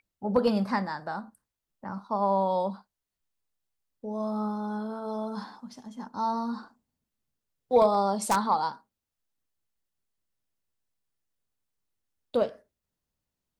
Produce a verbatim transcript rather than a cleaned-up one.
我不给你太难的。然后我我想想啊，我想好了。对。